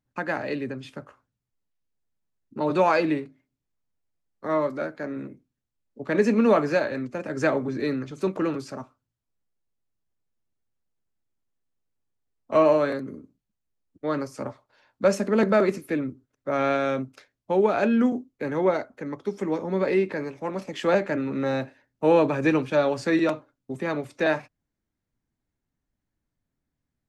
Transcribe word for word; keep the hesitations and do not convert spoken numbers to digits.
حاجة عائلي ده مش فاكره. موضوع عائلي. اه ده كان، وكان نزل منه اجزاء، يعني ثلاث اجزاء او جزئين، شفتهم كلهم الصراحة. اه اه يعني. وانا الصراحة، بس هكمل لك بقى بقية الفيلم. ف هو قال له، يعني هو كان مكتوب في الو... هما بقى ايه، كان الحوار مضحك شوية. كان هو بهدلهم شوية وصية وفيها مفتاح.